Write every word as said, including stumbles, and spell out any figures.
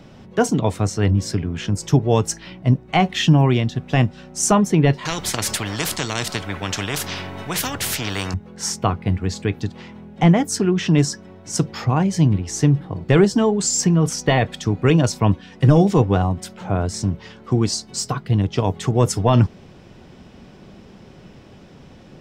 doesn't offer us any solutions towards an action-oriented plan, something that helps us to live the life that we want to live without feeling stuck and restricted. And that solution is surprisingly simple. There is no single step to bring us from an overwhelmed person who is stuck in a job towards one